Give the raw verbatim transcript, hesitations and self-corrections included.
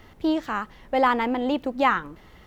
พี่คะเวลานั้นมันรีบทุกอย่าง